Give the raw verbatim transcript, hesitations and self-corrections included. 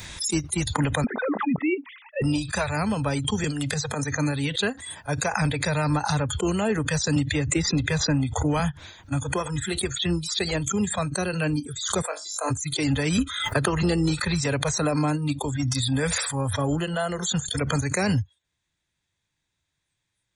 Setetim-bolam-panjakana ny karama mba hitovy amin'ny mpiasam-panjakana rehetra ka handray karama ara-potoana ireo mpiasan'ny P A T sy ny mpiasan'ny Croix. Nankatoavin'ny filan-kevitry ny minisitra ihany koa ny famantarana ny fisokafana sisantsika indray ataorian'ny krizy ara-pahasalaman'ny covid dix-neuf vahaolana naroso ny fitondram-panjakana.